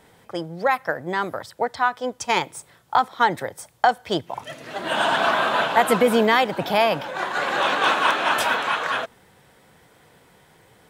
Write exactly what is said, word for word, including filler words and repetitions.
Record numbers. We're talking tens of hundreds of people. That's a busy night at the keg.